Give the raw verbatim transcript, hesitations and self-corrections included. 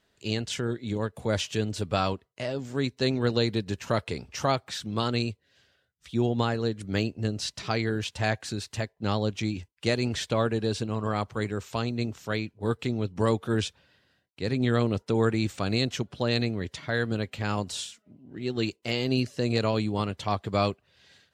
answer your questions about everything related to trucking, trucks, money, fuel mileage, maintenance, tires, taxes, technology, getting started as an owner-operator, finding freight, working with brokers, getting your own authority, financial planning, retirement accounts, really anything at all you want to talk about.